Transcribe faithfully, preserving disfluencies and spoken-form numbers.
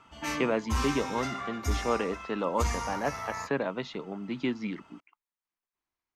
که وظیفه آن انتشار اطلاعات غلط از سه روش عمده زیر بود.